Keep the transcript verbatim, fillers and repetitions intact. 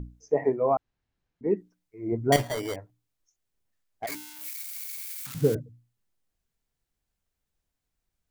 السحر اللي هو البيت يجيب لك ايام.